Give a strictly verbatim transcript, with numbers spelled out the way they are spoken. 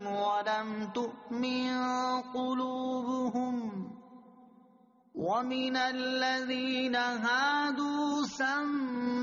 ولم تؤمن قلوبهم ومن الذين هادوا سم